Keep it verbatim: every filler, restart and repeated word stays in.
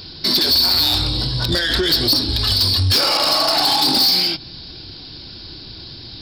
Merry Christmas.